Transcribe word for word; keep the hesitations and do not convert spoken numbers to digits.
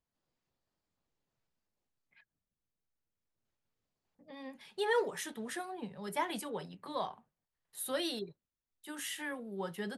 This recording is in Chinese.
嗯，因为我是独生女，我家里就我一个，所以就是我觉得